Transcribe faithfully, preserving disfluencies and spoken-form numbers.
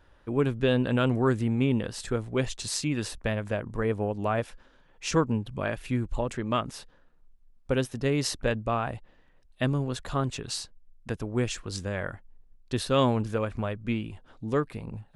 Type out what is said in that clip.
It would have been an unworthy meanness to have wished to see the span of that brave old life shortened by a few paltry months. But as the days sped by, Emma was conscious that the wish was there, disowned though it might be, lurking